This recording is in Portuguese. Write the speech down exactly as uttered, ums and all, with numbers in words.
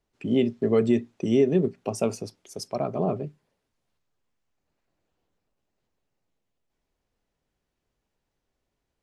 Espírito, negócio de E T, lembra que passava essas, essas paradas lá, velho?